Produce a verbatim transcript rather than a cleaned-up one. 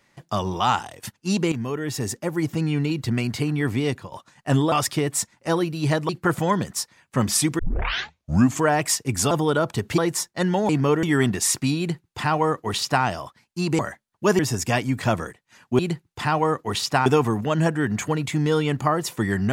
alive. eBay Motors has everything you need to maintain your vehicle, and loss kits, L E D headlight performance, from super roof racks, level it up to lights, and more. eBay Motor, you're into speed, power, or style. eBay Weathers has got you covered. Speed, power, or style, with over one hundred twenty-two million parts for your